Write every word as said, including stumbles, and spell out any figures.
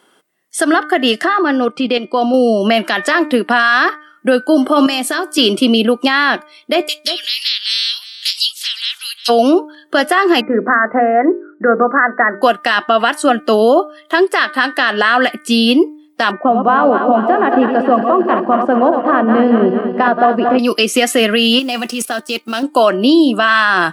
สำหรับคดีฆ่ามนุษย์ที่เด่นกว่าหมู่แม่นการจ้างถือผ้าโดยกลุ่มพ่อแม่ชาวจีนที่มีลูกยากได้ติดต่อนายหน้าลาวและหญิงสาวลาวโดยตรงเพื่อจ้างให้ถือผ้าแทนโดยบ่ผ่านการกวดกาประวัติส่วนตัวทั้งจากทางการลาวและจีนตามความเว้าของเจ้าหน้าที่กระทรวงป้องกันความสงบท่านหนึ่งกล่าวต่อวิทยุเอเชียเสรีในวันที่ยี่สิบเจ็ดมกราคมนี้ว่า